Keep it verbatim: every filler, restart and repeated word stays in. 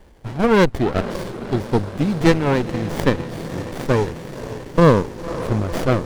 Horror to us is the degenerating sense of saying, oh, for myself.